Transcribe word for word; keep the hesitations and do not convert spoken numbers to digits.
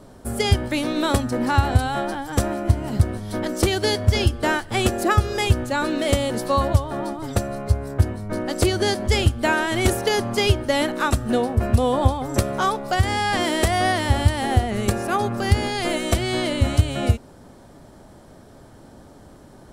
Every mountain high until the day that ain't I made I made is for, until the day that is the day that I'm no more.